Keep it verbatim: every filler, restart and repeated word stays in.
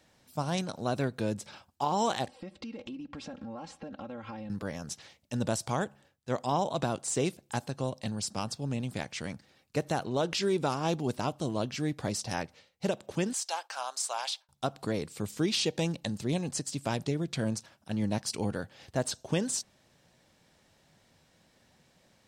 fine leather goods, all at fifty to eighty percent less than other high-end brands. And the best part? They're all about safe, ethical, and responsible manufacturing. Get that luxury vibe without the luxury price tag. Hit up quince.com slash upgrade for free shipping and three sixty-five day returns on your next order. That's Quince.